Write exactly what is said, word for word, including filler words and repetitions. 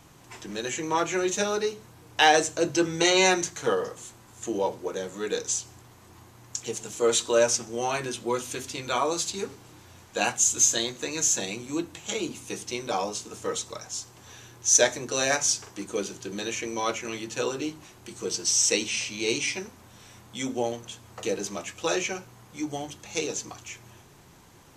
Diminishing marginal utility as a demand curve for whatever it is. If the first glass of wine is worth fifteen dollars to you, that's the same thing as saying you would pay fifteen dollars for the first glass. Second glass, because of diminishing marginal utility, because of satiation, you won't get as much pleasure, you won't pay as much.